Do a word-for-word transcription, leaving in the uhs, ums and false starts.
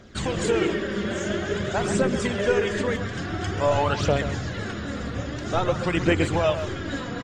That's seventeen thirty-three. Oh, what a shame. That looked pretty big as well.